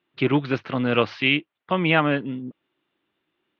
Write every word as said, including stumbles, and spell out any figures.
taki ruch ze strony Rosji, pomijamy